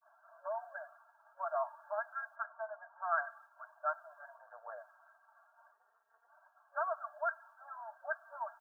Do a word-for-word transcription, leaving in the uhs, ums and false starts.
Roman put a hundred percent of his time with nothing in me to win. Some of the worst, worst